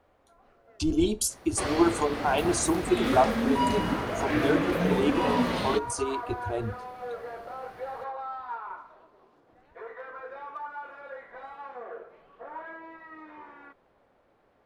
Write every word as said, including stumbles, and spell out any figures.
Die Liebs ist nur von einer sumpfigen Landbrücke vom nördlich gelegenen Holzsee getrennt.